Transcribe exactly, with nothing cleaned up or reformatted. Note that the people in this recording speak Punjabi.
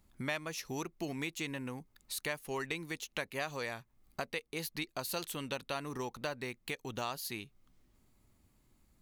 ਮੈਂ ਮਸ਼ਹੂਰ ਭੂਮੀ ਚਿੰਨ੍ਹ ਨੂੰ ਸਕੈਫੋਲਡਿੰਗ ਵਿੱਚ ਢੱਕਿਆ ਹੋਇਆ ਅਤੇ ਇਸ ਦੀ ਅਸਲ ਸੁੰਦਰਤਾ ਨੂੰ ਰੋਕਦਾ ਦੇਖ ਕੇ ਉਦਾਸ ਸੀ।